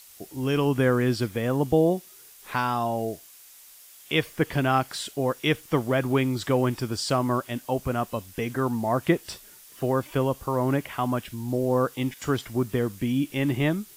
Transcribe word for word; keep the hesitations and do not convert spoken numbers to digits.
little there is available, how if the Canucks or if the Red Wings go into the summer and open up a bigger market for Filip Hronek, how much more interest would there be in him?